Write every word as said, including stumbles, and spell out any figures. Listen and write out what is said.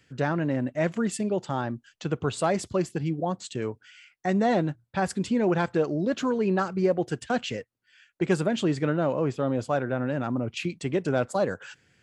down and in every single time to the precise place that he wants to. And then Pasquantino would have to literally not be able to touch it, because eventually he's going to know, oh, he's throwing me a slider down and in. I'm going to cheat to get to that slider.